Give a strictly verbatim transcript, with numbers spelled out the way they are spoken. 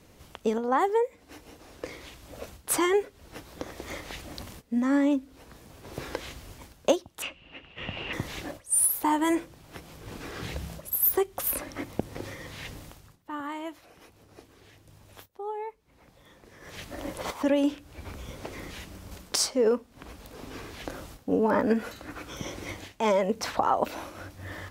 eleven, ten, nine, eight, seven, six, five, four, three, two, one, and twelve.